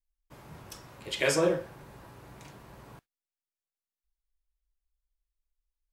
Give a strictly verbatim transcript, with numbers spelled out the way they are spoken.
Catch you guys later.